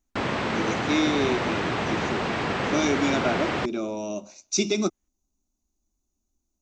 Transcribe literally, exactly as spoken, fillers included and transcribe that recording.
dejé el, el fútbol. Fue mega raro, pero sí tengo